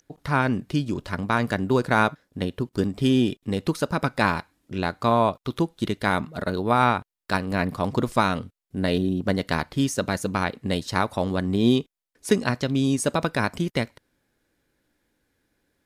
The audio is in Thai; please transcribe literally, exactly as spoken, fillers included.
ทุกท่านที่อยู่ทางบ้านกันด้วยครับในทุกพื้นที่ในทุกสภาพอากาศและก็ทุกๆกิจกรรมหรือว่าการงานของคุณผู้ฟังในบรรยากาศที่สบายๆในเช้าของวันนี้ซึ่งอาจจะมีสภาพอากาศที่แตก